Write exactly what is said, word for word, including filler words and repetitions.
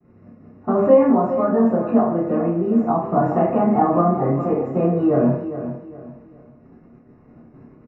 Her fame was further secured with the release of her second album the same year.